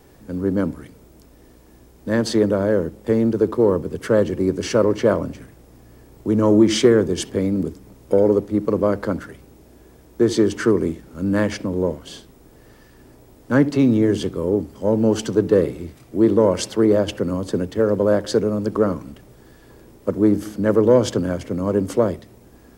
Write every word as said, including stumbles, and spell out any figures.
and remembering. Nancy and I are pained to the core by the tragedy of the Shuttle Challenger. We know we share this pain with all of the people of our country. This is truly a national loss. Nineteen years ago, almost to the day, we lost three astronauts in a terrible accident on the ground. But we've never lost an astronaut in flight.